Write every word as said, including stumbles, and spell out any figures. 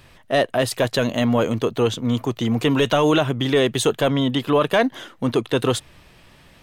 at Ais Kacang M Y untuk terus mengikuti. Mungkin boleh tahulah bila episod kami dikeluarkan untuk kita terus